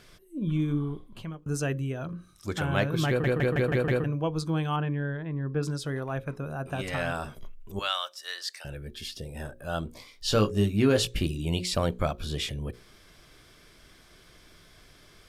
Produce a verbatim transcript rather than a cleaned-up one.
you came up with this idea. Which a uh, microscope, micro- yep, yep, yep, yep. And what was going on in your in your business or your life at the, at that yeah. time? Yeah, well, it is kind of interesting. Um, so the U S P, the unique selling proposition, which